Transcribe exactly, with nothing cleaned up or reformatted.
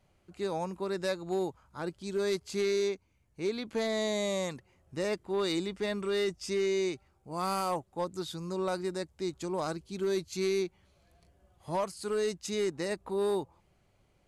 কে on করে দেখবো আর কি রয়েছে, এলিফ্যান্ট। দেখো এলিফ্যান্ট রয়েছে, ওয়াও কত সুন্দর লাগছে দেখতে। চলো আর কি রয়েছে, হর্স রয়েছে, দেখো